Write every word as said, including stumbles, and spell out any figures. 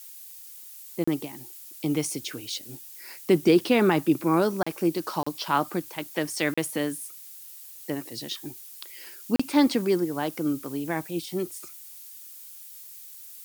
Then again, in this situation, the daycare might be more likely to call Child Protective Services than a physician. We tend to really like and believe our patients.